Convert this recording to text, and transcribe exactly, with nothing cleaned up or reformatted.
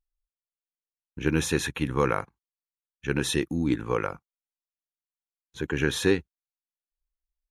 Je ne sais ce qu'il vola. Je ne sais où il vola. Ce que je sais,